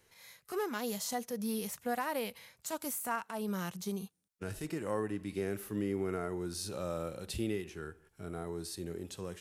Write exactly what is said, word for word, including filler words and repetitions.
Come mai ha scelto di esplorare ciò che sta ai margini? I think it already began for me when I was uh, a teenager and I was, you know, intellectually